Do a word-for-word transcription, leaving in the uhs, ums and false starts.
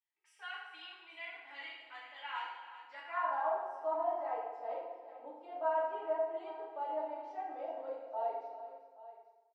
सँ तीन मिनट धरिक अंतराल, जकरा राउंड्स कहल जाइत छै, मुक्केबाजी रेफरीक पर्यवेक्षणमे होइत अछि।